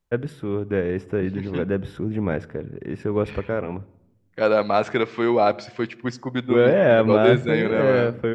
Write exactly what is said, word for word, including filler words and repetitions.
É absurdo, é. Esse daí do advogado é absurdo demais, cara. Esse eu gosto pra caramba. Cara, a máscara foi o ápice. Foi tipo o Scooby-Doo mesmo, É, a igual máscara, desenho, né, é, mano? foi